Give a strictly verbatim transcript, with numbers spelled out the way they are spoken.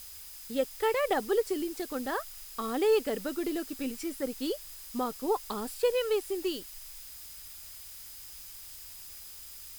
ఎక్కడా డబ్బులు చెల్లించకుండా ఆలయ గర్భగుడిలోకి పిలిచేసరికి మాకు ఆశ్చర్యం వేసింది.